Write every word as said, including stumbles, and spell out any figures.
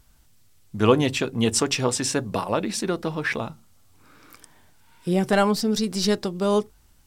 Bylo něčo, něco, čeho jsi se bála, když jsi do toho šla? Já teda musím říct, že to byl